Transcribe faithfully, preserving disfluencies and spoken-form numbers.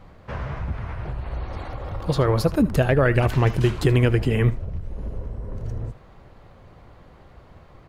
Oh, sorry, was that the dagger I got from like the beginning of the game?